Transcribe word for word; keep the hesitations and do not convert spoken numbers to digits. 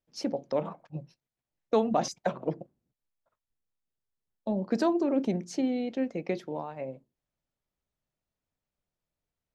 시 먹더라고. 너무 맛있다고. 어 그 정도로 김치를 되게 좋아해.